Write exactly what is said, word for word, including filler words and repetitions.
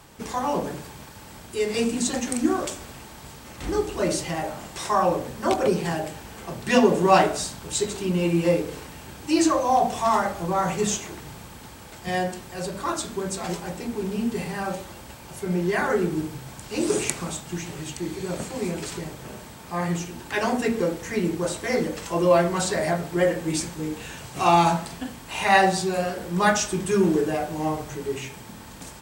Parliament in eighteenth century Europe. No place had a parliament. Nobody had a Bill of Rights of sixteen eighty-eight. These are all part of our history. And as a consequence, I, I think we need to have a familiarity with English constitutional history if you're going to fully understand our history. I don't think the Treaty of Westphalia, although I must say I haven't read it recently, uh, has uh, much to do with that long tradition.